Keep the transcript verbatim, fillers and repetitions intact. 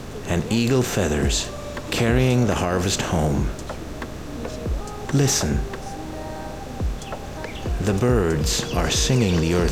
and eagle feathers carrying the harvest home. Listen. The birds are singing the earth